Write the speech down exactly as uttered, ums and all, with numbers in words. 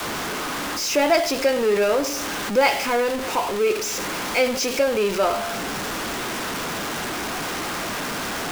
shredded chicken noodles, blackcurrant pork ribs, and chicken liver.